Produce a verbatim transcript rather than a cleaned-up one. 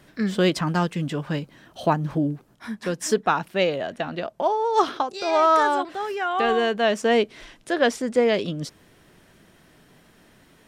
嗯、所以肠道菌就会欢呼，就吃buffet了，这样就哦好多、yeah, 各种都有，对对对，所以这个是这个饮食